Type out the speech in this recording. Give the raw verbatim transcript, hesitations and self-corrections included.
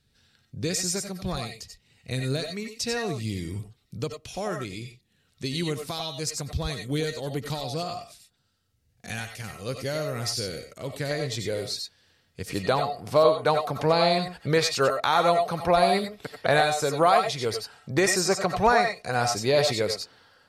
This is a complaint, and let me tell you the party that you would file this complaint with or because of. And I kind of look at her and I said, okay. And she goes, if you don't vote, don't complain. Mister I don't complain. And I said, right. She goes, this is a complaint. And I said, yeah. She goes,